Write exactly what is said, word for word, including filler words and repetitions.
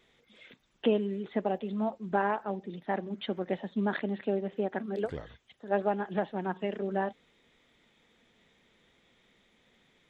que el separatismo va a utilizar mucho, porque esas imágenes que hoy decía Carmelo, claro. esto las van a, las van a hacer rular.